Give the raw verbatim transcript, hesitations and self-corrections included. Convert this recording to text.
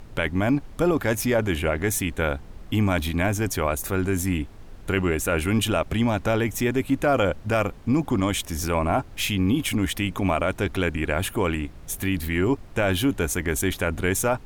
Pac-Man pe locația deja găsită. Imaginează-ți o astfel de zi. Trebuie să ajungi la prima ta lecție de chitară, dar nu cunoști zona și nici nu știi cum arată clădirea școlii. Street View te ajută să găsești adresa